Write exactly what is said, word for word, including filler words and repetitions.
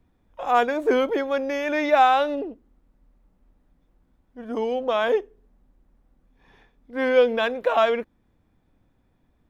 อ่านหนังสือพิมพ์วันนี้หรือยังรู้ไหมเรื่องนั้นกลายเป็น